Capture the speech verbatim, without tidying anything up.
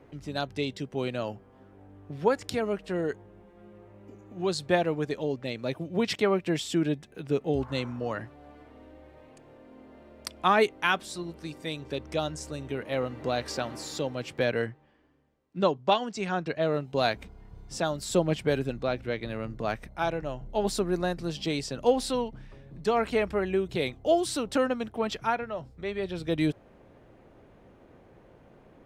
in update two point oh, what character was better with the old name? Like, which character suited the old name more? I absolutely think that Gunslinger Erron Black sounds so much better. No, Bounty Hunter Erron Black sounds so much better than Black Dragon Erron Black. I don't know. Also Relentless Jason. Also Dark Emperor Liu Kang. Also Tournament Quench. I don't know. Maybe I just got used.